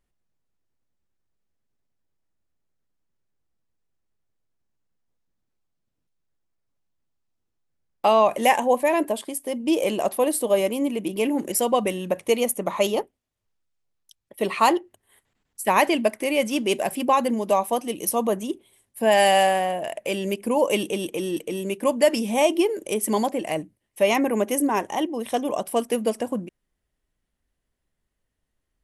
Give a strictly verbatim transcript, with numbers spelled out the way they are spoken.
اه لا، هو فعلا تشخيص طبي. الاطفال الصغيرين اللي بيجي لهم اصابه بالبكتيريا السباحيه في الحلق، ساعات البكتيريا دي بيبقى في بعض المضاعفات للاصابه دي. فالميكرو ال ال ال الميكروب ده بيهاجم صمامات القلب، فيعمل روماتيزم على القلب ويخلوا الاطفال تفضل تاخد